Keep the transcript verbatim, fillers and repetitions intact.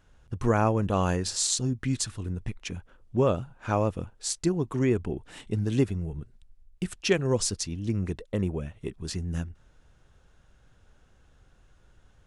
The brow and eyes, so beautiful in the picture, were, however, still agreeable in the living woman. If generosity lingered anywhere, it was in them.